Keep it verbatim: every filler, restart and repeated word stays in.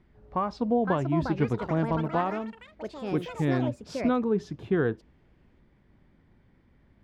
Possible, Possible by usage by of a clamp, clamp on the bottom, bottom which can, which can snugly secure it.